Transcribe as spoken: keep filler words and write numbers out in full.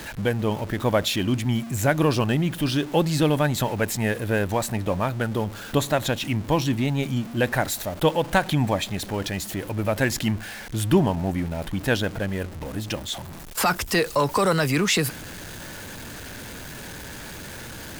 Będą opiekować się ludźmi zagrożonymi, którzy odizolowani są obecnie we własnych domach. Będą dostarczać im pożywienie i lekarstwa. To o takim właśnie społeczeństwie obywatelskim z dumą mówił na Twitterze premier Boris Johnson. Fakty o koronawirusie w